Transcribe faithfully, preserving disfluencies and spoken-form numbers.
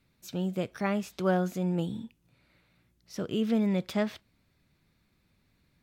It's me that Christ dwells in me. So even in the tough